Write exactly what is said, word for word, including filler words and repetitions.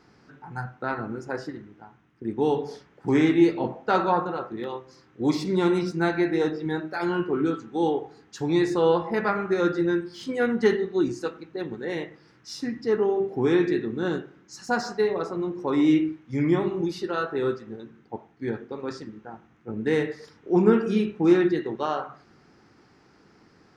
않았다라는 사실입니다. 그리고 고엘이 없다고 하더라도요, 오십 년이 지나게 되어지면 땅을 돌려주고 종에서 해방되어지는 희년 제도도 있었기 때문에 실제로 고엘 제도는 사사시대에 와서는 거의 유명무실화 되어지는 법규였던 것입니다. 그런데 오늘 이 고엘 제도가